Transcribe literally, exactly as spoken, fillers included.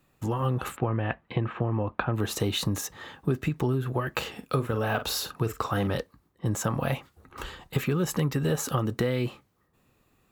long format informal conversations with people whose work overlaps with climate in some way. If you're listening to this on the day